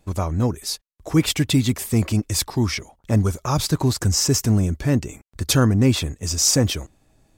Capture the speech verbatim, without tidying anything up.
without notice. Quick strategic thinking is crucial, and with obstacles consistently impending, determination is essential.